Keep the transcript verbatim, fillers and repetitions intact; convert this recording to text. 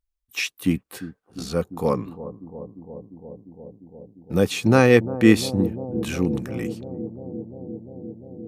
чтит закон. Ночная песнь джунглей.